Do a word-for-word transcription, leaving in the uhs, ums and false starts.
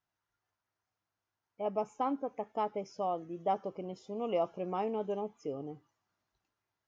È abbastanza attaccata ai soldi, dato che nessuno le offre mai una donazione.